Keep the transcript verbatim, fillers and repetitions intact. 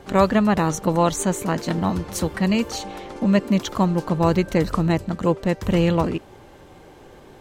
programa razgovor sa Slađanom Cukanić, umetničkom rukovoditeljkom etnogrupe Preloj.